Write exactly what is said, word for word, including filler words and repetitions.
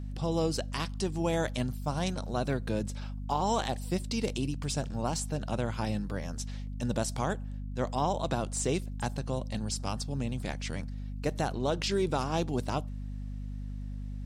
polos, activewear, and fine leather goods, all at fifty to eighty percent less than other high-end brands. And the best part? They're all about safe, ethical, and responsible manufacturing. Get that luxury vibe without...